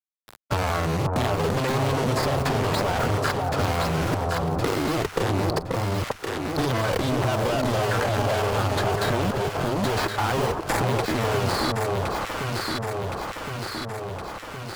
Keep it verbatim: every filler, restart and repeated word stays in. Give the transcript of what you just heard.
Um, you know, the main one of the software stack. Um, and, and, you know, you have that layer and that on top too. Just, I don't think is,